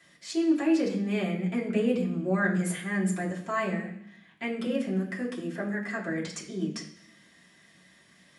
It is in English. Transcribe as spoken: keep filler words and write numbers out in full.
She invited him in and bade him warm his hands by the fire, and gave him a cookie from her cupboard to eat.